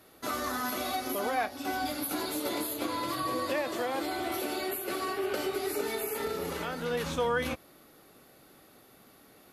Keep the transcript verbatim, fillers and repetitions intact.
The rat. Dance rat. Andale sorry.